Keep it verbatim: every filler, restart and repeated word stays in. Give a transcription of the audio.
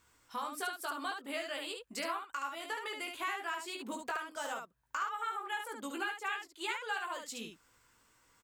हम सब सहमत भेल रही जे हम आवेदन में देखायल राशिक भुगतान करब। आब अहाँ हमरा सँ दुगुना चार्ज किएक लऽ रहल छी?